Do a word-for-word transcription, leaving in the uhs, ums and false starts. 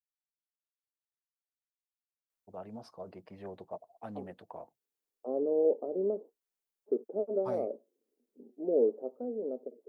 ありますか？劇場とかアニメとか。あの、あります。ただ、はい、もう社会人になった時